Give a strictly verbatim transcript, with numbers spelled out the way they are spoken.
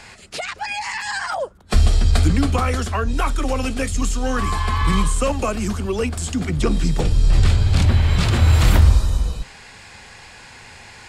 The new buyers are not going to want to live next to a sorority. We need somebody who can relate to stupid young people.